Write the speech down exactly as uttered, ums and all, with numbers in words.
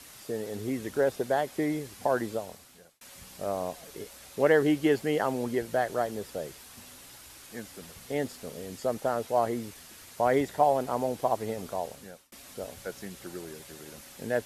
and, and he's aggressive back to you, the party's on. Yeah. Uh, whatever he gives me, I'm going to give it back right in his face. Instantly. Instantly. And sometimes while he's, while he's calling, I'm on top of him calling. Yeah. So that seems to really aggravate him. And that's